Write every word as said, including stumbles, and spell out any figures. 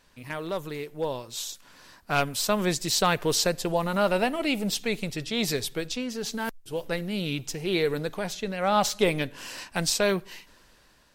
how lovely it was. Um, some of his disciples said to one another, they're not even speaking to Jesus, but Jesus knows what they need to hear and the question they're asking. And, and so